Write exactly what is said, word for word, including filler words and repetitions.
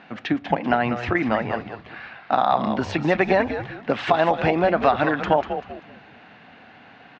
of two point nine three million dollars. Um, the significant, the final payment of one hundred twelve